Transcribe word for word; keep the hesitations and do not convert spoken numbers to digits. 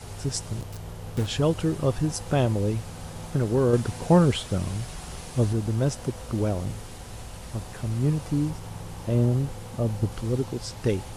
assistant, the shelter of his family, in a word, the cornerstone of the domestic dwelling, of communities, and of the political state.